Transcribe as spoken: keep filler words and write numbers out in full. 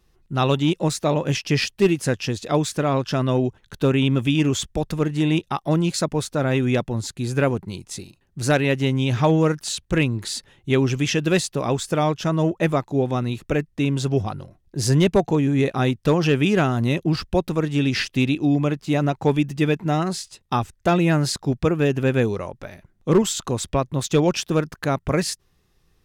Na lodi ostalo ešte štyridsaťšesť Austrálčanov, ktorým vírus potvrdili a o nich sa postarajú japonskí zdravotníci. V zariadení Howard Springs je už vyše dvesto Austrálčanov evakuovaných predtým z Wuhanu. Znepokojuje aj to, že v Iráne už potvrdili štyri úmrtia na covid devätnásť a v Taliansku prvé dve v Európe. Rusko s platnosťou od štvrtka prestalo